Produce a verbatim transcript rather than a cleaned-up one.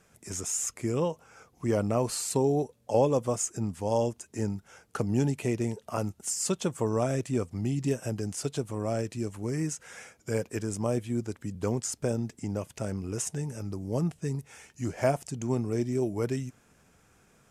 is a skill. We are now so, all of us involved in communicating on such a variety of media and in such a variety of ways that it is my view that we don't spend enough time listening. And the one thing you have to do in radio, whether you